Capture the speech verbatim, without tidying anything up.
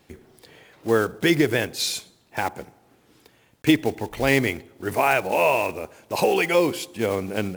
where big events happen. People proclaiming revival, oh, the, the Holy Ghost, you know, and, and